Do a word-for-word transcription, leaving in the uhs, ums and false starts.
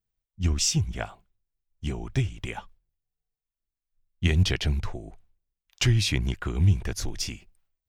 有信仰，有力量。沿着征途，追寻你革命的足迹。